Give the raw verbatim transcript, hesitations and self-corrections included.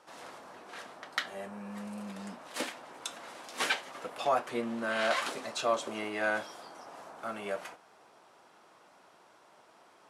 Um, the piping, uh, I think they charged me uh, only a